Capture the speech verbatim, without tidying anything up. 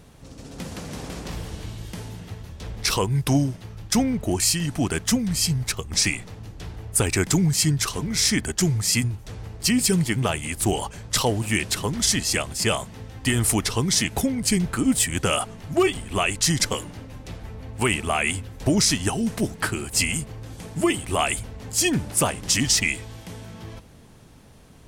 成都，中国西部的中心城市，在这中心城市的中心，即将迎来一座超越城市想象、颠覆城市空间格局的未来之城。未来不是遥不可及，未来近在咫尺。